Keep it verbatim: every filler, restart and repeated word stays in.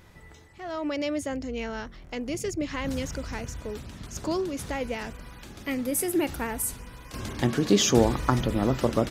Hello, my name is Antonella, and this is Mikhail Mnesko High School, school we study at. And this is my class. I'm pretty sure Antonella forgot